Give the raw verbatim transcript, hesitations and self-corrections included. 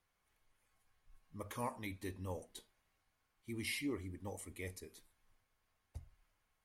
McCartney did not; he was sure he would not forget it.